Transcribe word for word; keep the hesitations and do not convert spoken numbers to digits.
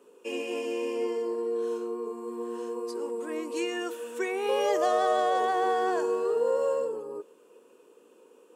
to bring you freedom.